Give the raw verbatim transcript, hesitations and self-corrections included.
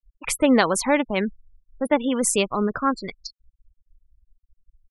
Next thing that was heard of him was that he was safe on the continent.